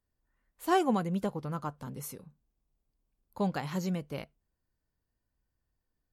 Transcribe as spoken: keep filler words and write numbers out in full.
最後まで見たことなかったんですよ。今回初めて。